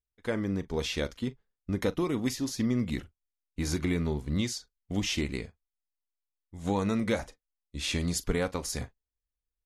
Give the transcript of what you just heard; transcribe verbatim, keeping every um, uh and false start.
каменной площадки, на которой высился Мингир, и заглянул вниз в ущелье. «Вон он, гад! Еще не спрятался!»